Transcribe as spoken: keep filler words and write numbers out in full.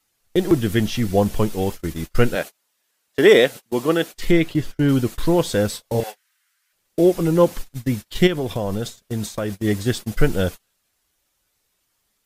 into a DaVinci one point oh three D printer. Today we're going to take you through the process of opening up the cable harness inside the existing printer